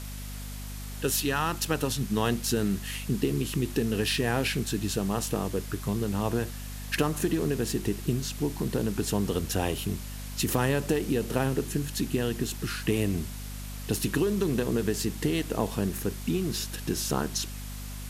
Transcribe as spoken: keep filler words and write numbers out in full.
Das Jahr zweitausendneunzehn, in dem ich mit den Recherchen zu dieser Masterarbeit begonnen habe, stand für die Universität Innsbruck unter einem besonderen Zeichen. Sie feierte ihr dreihundertfünfzigjähriges Bestehen. Dass die Gründung der Universität auch ein Verdienst des Salzburger